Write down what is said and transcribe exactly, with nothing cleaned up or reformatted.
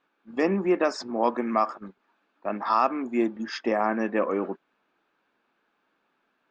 Wenn wir das morgen machen, dann haben wir die Sterne der Europäischen